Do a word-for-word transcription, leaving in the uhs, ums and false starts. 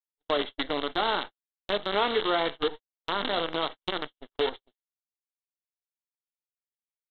place you're going to die. As an undergraduate, I had enough chemistry courses